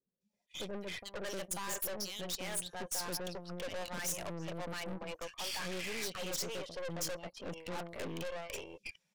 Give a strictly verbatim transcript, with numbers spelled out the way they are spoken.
To będzie bardzo ciężkie, na przykład za obserwowanie, obserwowanie mojego konta, a jeżeli jeszcze do tego dać im łapkę w górę i